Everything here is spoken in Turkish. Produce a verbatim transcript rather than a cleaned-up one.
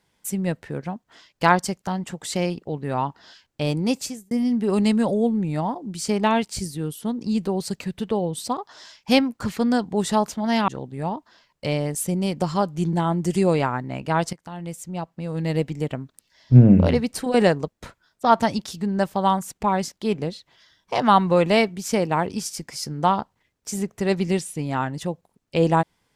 Çizim yapıyorum. Gerçekten çok şey oluyor. Eee, ne çizdiğinin bir önemi olmuyor. Bir şeyler çiziyorsun. İyi de olsa kötü de olsa hem kafanı boşaltmana yardımcı oluyor. Eee, seni daha dinlendiriyor yani. Gerçekten resim yapmayı önerebilirim. Böyle Hımm. bir tuval alıp zaten iki günde falan sipariş gelir. Hemen böyle bir şeyler iş çıkışında çiziktirebilirsin yani. Çok eğlenceli.